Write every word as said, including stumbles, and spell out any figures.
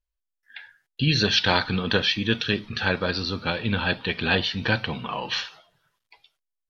Diese starken Unterschiede treten teilweise sogar innerhalb der gleichen Gattung auf.